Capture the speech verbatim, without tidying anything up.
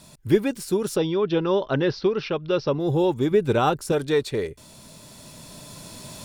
વિવિધ સુર સંયોજનો અને સુર શબ્દસમૂહો વિવિધ રાગ સર્જે છે.